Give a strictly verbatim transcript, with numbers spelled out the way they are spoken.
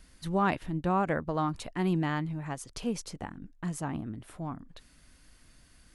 His wife and daughter belong to any man who has a taste to them, as I am informed.